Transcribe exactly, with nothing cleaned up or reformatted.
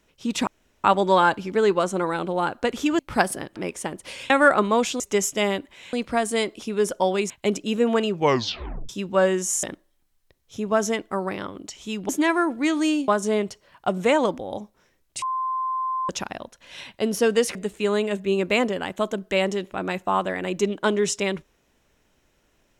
He traveled a lot. He really wasn't around a lot, but he was present. Makes sense. Never emotionally distant, present. He was always, and even when he was, he was, he wasn't around. He was never really wasn't available to the child. And so this, the feeling of being abandoned, I felt abandoned by my father, and I didn't understand